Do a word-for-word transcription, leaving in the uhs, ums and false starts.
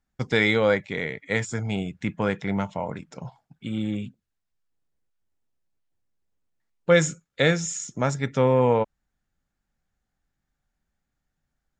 Yo te digo de que ese es mi tipo de clima favorito. Y pues es más que todo,